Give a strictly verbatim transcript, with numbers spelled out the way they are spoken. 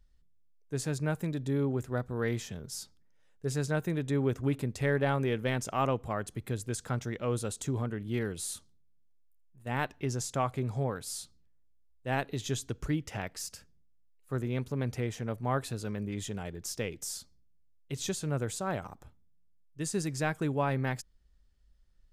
This has nothing to do with reparations. This has nothing to do with we can tear down the advanced auto parts because this country owes us two hundred years. That is a stalking horse. That is just the pretext for the implementation of Marxism in these United States. It's just another psyop. This is exactly why Max